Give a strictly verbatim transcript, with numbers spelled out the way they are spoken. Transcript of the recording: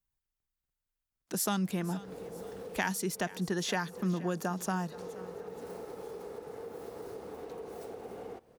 The sun came up. Cassie stepped into the shack from the woods outside.